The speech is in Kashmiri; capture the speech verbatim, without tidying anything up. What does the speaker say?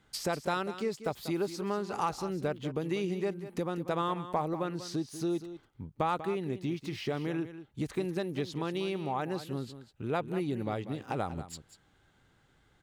سرتان کِس تفصیلَس منٛز آسن درجہٕ بندی ہٕنٛدٮ۪ن تِمَن تمام پہلوَن سۭتۍ سۭتۍ باقی نتیجہِ تہِ شٲمِل، یِتھ کٔنۍ زَن جسمٲنی معائنس منٛز لبنہٕ یِنہٕ واجیٚنہِ علامژٕ۔